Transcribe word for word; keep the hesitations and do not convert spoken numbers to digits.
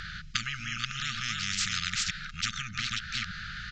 আমি মনমরা হয়ে গিয়েছিলাম যখন